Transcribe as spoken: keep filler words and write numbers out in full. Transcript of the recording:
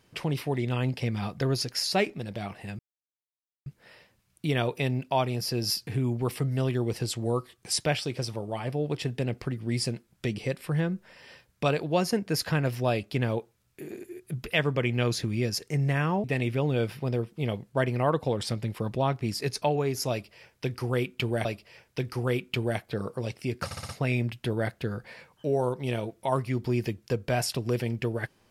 twenty forty-nine came out, there was excitement about him, you know, in audiences who were familiar with his work, especially because of Arrival, which had been a pretty recent big hit for him. But it wasn't this kind of like, you know, everybody knows who he is. And now Denis Villeneuve, when they're, you know, writing an article or something for a blog piece, it's always like the great direct, like the great director, or like the acclaimed director, or, you know, arguably the, the best living director